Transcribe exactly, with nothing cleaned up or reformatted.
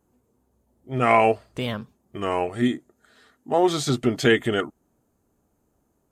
No. Damn. No, he... Moses has been taking it